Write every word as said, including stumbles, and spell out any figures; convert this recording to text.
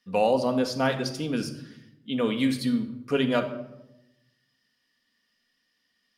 balls on this night. This team is, you know, used to putting up